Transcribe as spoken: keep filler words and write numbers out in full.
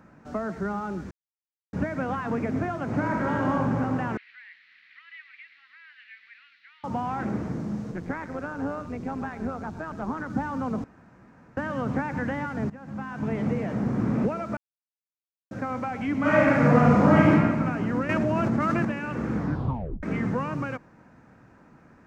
First run. Strictly line. We can feel the tractor unhook come down the track. Bar. The tractor would unhook and then come back and hook. I felt the hundred pounds on the settle the tractor down, and justifiably it did. What about coming back? You made it run three. You ran one, turned it down. You run, made a